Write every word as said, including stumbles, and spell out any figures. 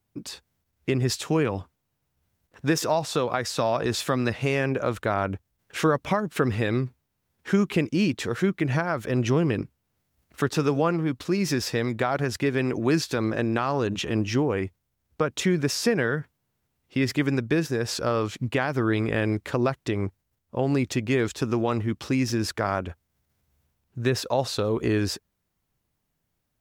in his toil. This also I saw is from the hand of God. For apart from him, who can eat or who can have enjoyment? For to the one who pleases him, God has given wisdom and knowledge and joy. But to the sinner, he has given the business of gathering and collecting, only to give to the one who pleases God. This also is